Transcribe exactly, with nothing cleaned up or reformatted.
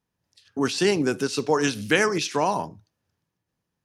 we're seeing that this support is very strong